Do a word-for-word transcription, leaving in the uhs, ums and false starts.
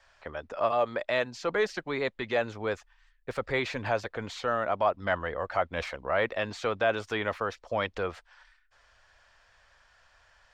document. Um, and so basically it begins with if a patient has a concern about memory or cognition, right? And so that is the you know, first point of